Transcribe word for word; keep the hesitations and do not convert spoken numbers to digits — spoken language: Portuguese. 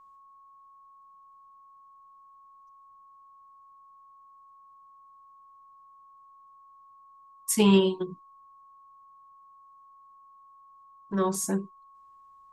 Sim, nossa.